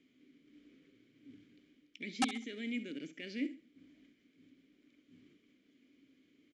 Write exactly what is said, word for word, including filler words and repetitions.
Очень веселый анекдот расскажи.